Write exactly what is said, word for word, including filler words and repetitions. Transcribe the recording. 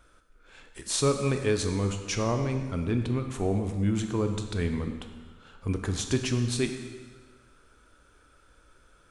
It certainly is a most charming and intimate form of musical entertainment, and the constituency